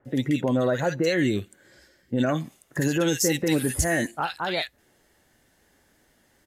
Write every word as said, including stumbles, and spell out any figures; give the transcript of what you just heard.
people and they're like, how dare you? You know, because they're doing the same thing with the tent. I, I got